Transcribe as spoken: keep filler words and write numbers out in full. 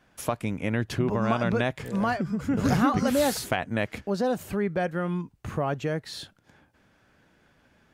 fucking inner tube but around my, our neck. My, how, let me ask. Fat neck. Was that a three bedroom projects?